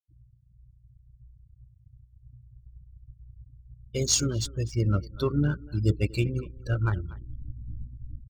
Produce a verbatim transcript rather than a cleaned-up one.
Es una especie nocturna y de pequeño tamaño.